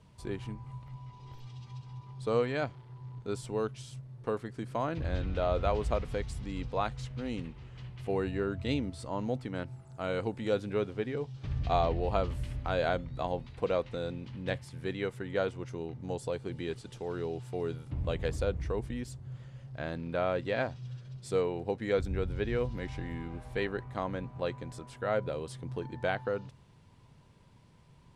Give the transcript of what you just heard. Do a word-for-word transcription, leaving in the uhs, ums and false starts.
station. So yeah, this works perfectly fine, and uh, that was how to fix the black screen for your games on Multiman. I hope you guys enjoyed the video. Uh, we'll have I, I I'll put out the next video for you guys, which will most likely be a tutorial for, like I said, trophies. And uh, yeah, so hope you guys enjoyed the video. Make sure you favorite, comment, like, and subscribe. That was completely background.